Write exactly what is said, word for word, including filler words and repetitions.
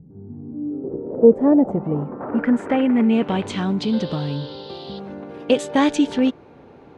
Alternatively, you can stay in the nearby town Jindabyne. It's thirty-three